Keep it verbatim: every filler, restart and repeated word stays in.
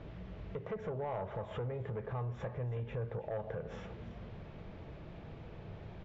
It takes a while for swimming to become second nature to otters.